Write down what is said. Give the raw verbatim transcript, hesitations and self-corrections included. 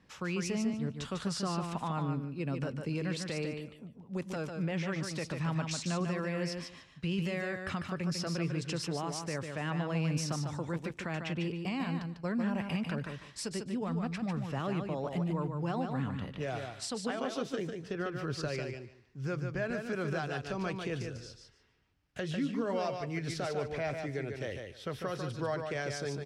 freezing your tuchus off on, you know, the, the interstate with the measuring stick of how much snow there is, be there comforting somebody who's just lost their family in some horrific tragedy, and learn how to anchor so that you are much more valuable and you are well-rounded. Yeah. So I also think, to interrupt for a second, the benefit of that, and I tell my kids this, as you grow up and you decide what path you're going to take. So for us, it's broadcasting.